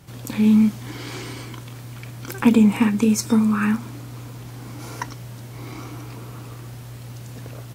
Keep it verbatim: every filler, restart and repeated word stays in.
I didn't, I didn't have these for a while.